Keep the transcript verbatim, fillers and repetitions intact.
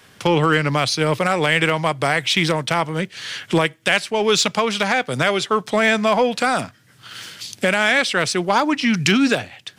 pull her into myself, and I landed on my back. She's on top of me. Like, that's what was supposed to happen. That was her plan the whole time. And I asked her, I said, why would you do that?